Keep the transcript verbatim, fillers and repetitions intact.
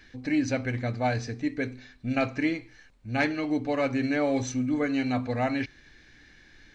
три zarez дваесет и пет на три, најмногу поради неосудување на поранешни